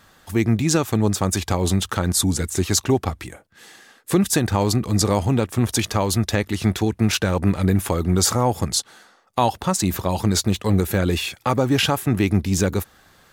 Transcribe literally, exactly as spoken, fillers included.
Wegen dieser fünfundzwanzigtausend kein zusätzliches Klopapier. fünfzehntausend unserer hundertfünfzigtausend täglichen Toten sterben an den Folgen des Rauchens. Auch Passivrauchen ist nicht ungefährlich, aber wir schaffen wegen dieser Gefahr